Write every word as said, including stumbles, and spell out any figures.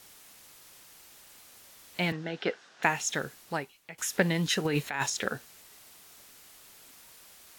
and make it faster, like exponentially faster.